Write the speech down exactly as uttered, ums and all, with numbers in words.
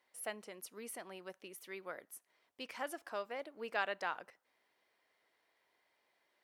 sentence recently with these three words. Because of COVID, we got a dog.